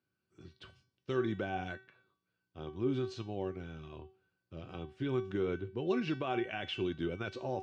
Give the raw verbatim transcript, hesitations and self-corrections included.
thirty back. I'm losing some more now. Uh, I'm feeling good. But what does your body actually do? And that's all